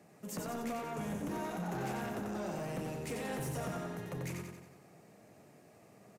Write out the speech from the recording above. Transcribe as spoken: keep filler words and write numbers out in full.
Tomorrow night I can't stop.